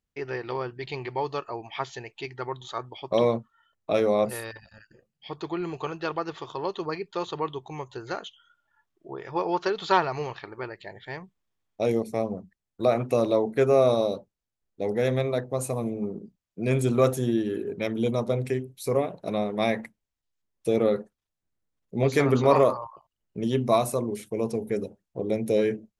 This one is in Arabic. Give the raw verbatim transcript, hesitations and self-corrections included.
ايه ده اللي هو البيكنج باودر او محسن الكيك ده برضو ساعات بحطه. اه، ايوه عارف. آه، بحط كل المكونات دي على بعض في الخلاط، وبجيب طاسه برضو تكون ما بتلزقش. وهو هو طريقته سهله عموما، خلي بالك يعني، فاهم. ايوه فاهمك. لا انت لو كده، لو جاي منك مثلا ننزل دلوقتي نعمل لنا بان كيك بسرعة، انا معاك. إيه رأيك؟ بص ممكن انا بالمرة بصراحه، نجيب عسل وشوكولاتة وكده، ولا انت ايه؟